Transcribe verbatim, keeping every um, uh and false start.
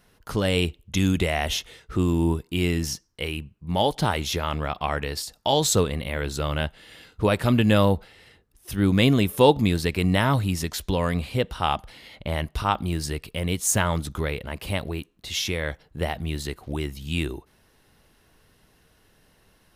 Clay Dudash, who is a multi-genre artist, also in Arizona, who I come to know through mainly folk music, and now he's exploring hip-hop and pop music, and it sounds great, and I can't wait to share that music with you.